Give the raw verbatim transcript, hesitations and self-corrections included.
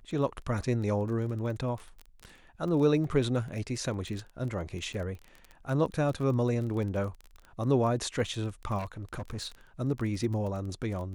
She locked Pratt in the older room and went off, and the willing prisoner ate his sandwiches and drank his sherry, and looked out of a mullioned window on the wide stretches of park and coppice and the breezy moorlands beyond.